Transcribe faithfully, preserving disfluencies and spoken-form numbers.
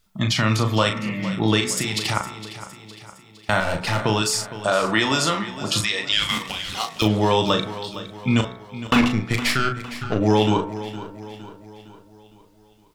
in terms of like late stage cap, uh, capitalist uh, realism, which is the idea of the world like no, no one can picture a world